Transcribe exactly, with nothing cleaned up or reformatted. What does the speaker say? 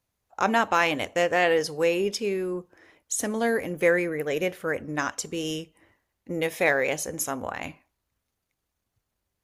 I'm not buying it. That that is way too similar and very related for it not to be nefarious in some way.